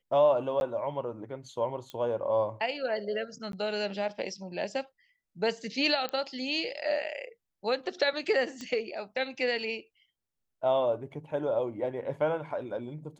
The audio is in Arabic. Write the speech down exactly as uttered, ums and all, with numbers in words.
اه اللي هو عمر، اللي كان عمر الصغير، اه. ايوه اللي لابس نظاره ده، مش عارفه اسمه للاسف. بس في لقطات ليه آه، وانت بتعمل كده ازاي او بتعمل كده ليه؟ اه دي كانت حلوه قوي يعني فعلا، ح- اللي انت